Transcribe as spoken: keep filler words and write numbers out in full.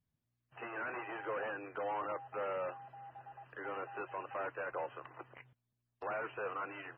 Team, I need you to go ahead and go on up. Uh, you're going to assist on the fire attack also. Ladder seven, I need you